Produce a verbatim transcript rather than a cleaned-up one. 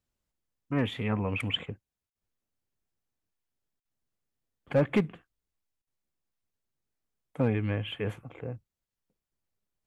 ماشي يلا، مش مشكلة. متأكد؟ طيب ماشي، اسأل.